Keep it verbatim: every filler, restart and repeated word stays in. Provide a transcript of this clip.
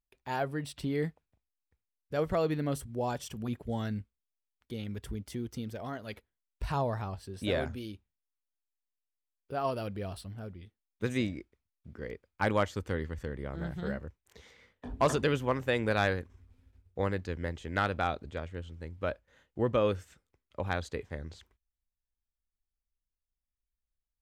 average tier, that would probably be the most watched week one game between two teams that aren't like powerhouses. That yeah. would be. Oh, that would be awesome. That would be. That'd be great. I'd watch the thirty for thirty on mm-hmm. that forever. Also, there was one thing that I wanted to mention, not about the Josh Rosen thing, but we're both Ohio State fans.